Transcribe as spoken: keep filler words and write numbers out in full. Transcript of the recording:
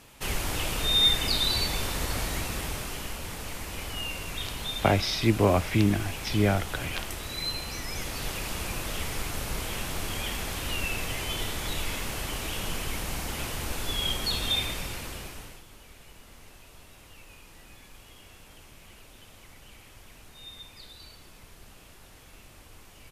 Спасибо, Афина, ты яркая.